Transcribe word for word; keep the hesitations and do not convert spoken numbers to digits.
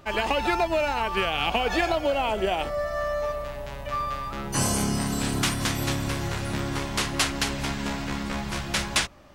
Rodinha da muralha, rodinha da muralha.